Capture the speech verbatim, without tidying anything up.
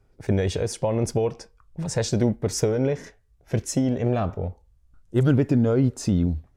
finde ich ein spannendes Wort. Was hast du persönlich für Ziele im Leben? Immer wieder neue Ziele.